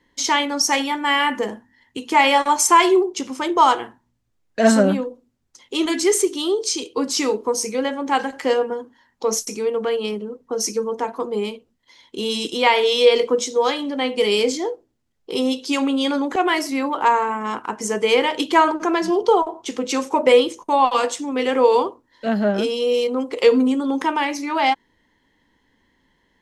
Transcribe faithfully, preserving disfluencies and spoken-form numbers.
deixar e não saía nada. E que aí ela saiu, tipo, foi embora. Aham. Sumiu. E no dia seguinte, o tio conseguiu levantar da cama, conseguiu ir no banheiro, conseguiu voltar a comer. E, e aí ele continuou indo na igreja e que o menino nunca mais viu a, a pisadeira e que ela nunca mais voltou. Tipo, o tio ficou bem, ficou ótimo, melhorou. Aham. E nunca, o menino nunca mais viu ela.